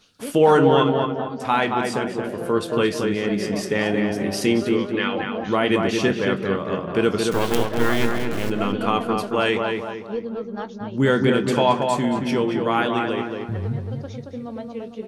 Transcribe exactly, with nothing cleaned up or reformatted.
Four and one, tied with Central for first place in the A D C standings. They seem to have now righted the ship after a, a bit of a struggle period in the non-conference play. We are going to talk to Joey Riley later.